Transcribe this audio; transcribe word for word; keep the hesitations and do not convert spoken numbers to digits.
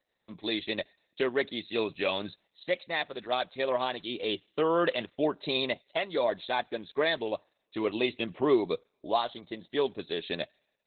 completion to Ricky Seals-Jones. Six snap of the drive, Taylor Heinicke, a third and fourteen, ten-yard shotgun scramble to at least improve Washington's field position.